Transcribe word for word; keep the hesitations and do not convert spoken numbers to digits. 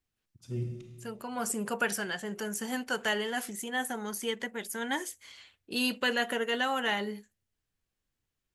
Sí. Son como cinco personas, entonces en total en la oficina somos siete personas y pues la carga laboral.